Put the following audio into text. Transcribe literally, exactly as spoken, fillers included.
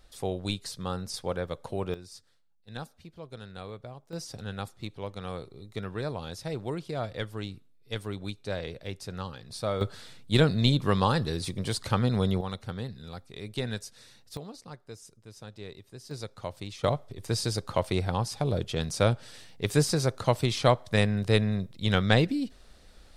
for weeks, months, whatever, quarters, enough people are going to know about this, and enough people are going to going to realize, hey, we're here every every weekday, eight to nine. So you don't need reminders. You can just come in when you want to come in. Like, again, it's it's almost like this this idea. If this is a coffee shop, if this is a coffee house, hello, Jensa. If this is a coffee shop, then then you know maybe